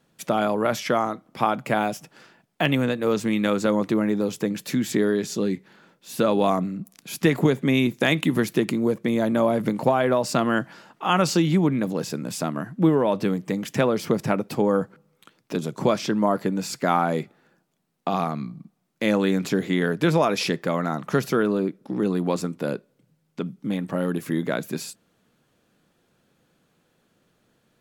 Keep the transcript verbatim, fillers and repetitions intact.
style restaurant podcast. Anyone that knows me knows I won't do any of those things too seriously. So um, stick with me. Thank you for sticking with me. I know I've been quiet all summer. Honestly, you wouldn't have listened this summer. We were all doing things. Taylor Swift had a tour. There's a question mark in the sky. Um, aliens are here. There's a lot of shit going on. Krista really, really wasn't the, the main priority for you guys this